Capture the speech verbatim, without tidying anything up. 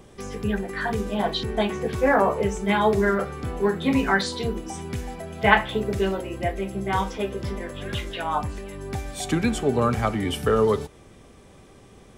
To be on the cutting edge, thanks to Faro, is now we're, we're giving our students that capability that they can now take into their future jobs. Students will learn how to use Faro